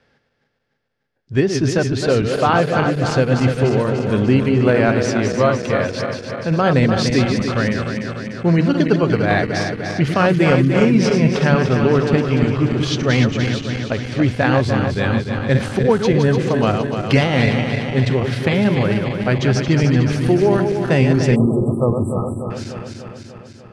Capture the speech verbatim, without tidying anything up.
This is episode five hundred seventy-four of the Levi Laodicea broadcast, and my name is Stephen Cramer. When we look at the book of Acts, we find the amazing account of the Lord taking a group of strangers, like three thousand of them, and forging them from a gang into a family by just giving them four things they needed to fulfill.